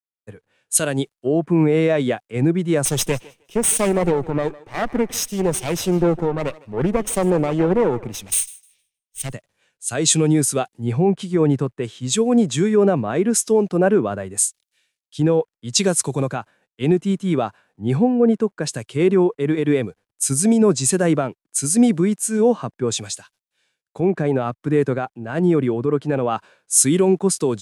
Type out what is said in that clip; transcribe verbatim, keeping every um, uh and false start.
さらにオープン エーアイ や エヌビディア そして決済まで行うパープレクシティの最新動向まで盛りだくさんの内容でお送りします。さて、最初のニュースは日本企業にとって非常に重要なマイルストーンとなる話題です。昨日いちがつここのか、エヌティーティー は日本語に特化した軽量 エルエルエム 鼓の次世代版鼓 ブイツー を発表しました。今回のアップデートが何より驚きなのは、推論コストを